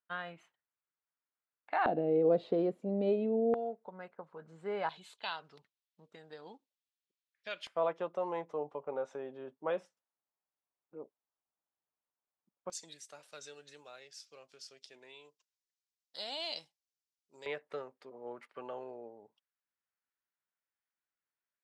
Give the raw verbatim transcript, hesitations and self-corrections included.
Mas, cara, eu achei, assim, meio, como é que eu vou dizer? Arriscado, entendeu? Cara, te falar que eu também tô um pouco nessa aí de mas eu tipo assim, de estar fazendo demais pra uma pessoa que nem É. nem é tanto, ou tipo, não